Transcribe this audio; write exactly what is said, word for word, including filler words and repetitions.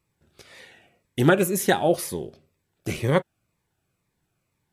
Ich meine, das ist ja auch so. Der Jörg